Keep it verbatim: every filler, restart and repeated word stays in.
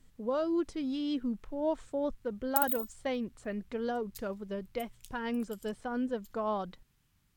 Woe to ye who pour forth the blood of saints and gloat over the death pangs of the sons of God.